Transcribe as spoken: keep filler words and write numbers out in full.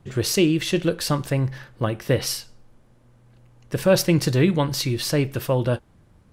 receive should look something like this. The first thing to do once you've saved the folder